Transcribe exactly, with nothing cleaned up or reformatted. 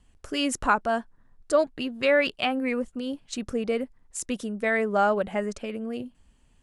"Please, Papa, don't be very angry with me," she pleaded, speaking very low and hesitatingly.